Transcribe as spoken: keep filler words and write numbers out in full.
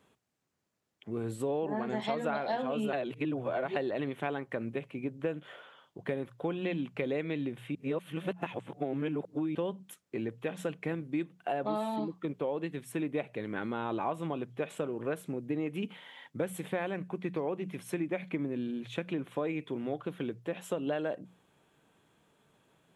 وهزار، لا، وانا ده مش عاوز حلو أ- مش عاوز قوي. اقلل، وراح الانمي فعلا كان ضحك جدا. وكانت كل الكلام اللي فيه يفل فتح وفقهم الخويطات اللي بتحصل كان بيبقى، بصي اه. ممكن تقعدي تفصلي ضحك يعني مع مع العظمه اللي بتحصل والرسم والدنيا دي. بس فعلا كنت تقعدي تفصلي ضحك من الشكل الفايت والمواقف اللي بتحصل. لا لا،